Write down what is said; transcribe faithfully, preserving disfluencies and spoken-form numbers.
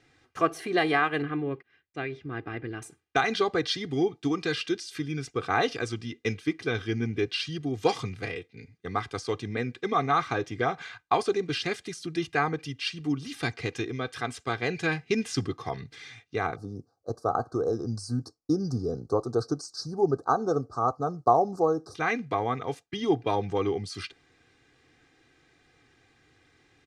trotz vieler Jahre in Hamburg, sage ich mal, beibelassen. Dein Job bei Chibo, du unterstützt Felines Bereich, also die Entwicklerinnen der Chibo Wochenwelten. Ihr macht das Sortiment immer nachhaltiger. Außerdem beschäftigst du dich damit, die Chibo Lieferkette immer transparenter hinzubekommen. Ja, wie etwa aktuell in Südindien. Dort unterstützt Chibo mit anderen Partnern Baumwoll-Kleinbauern auf Bio-Baumwolle umzustellen.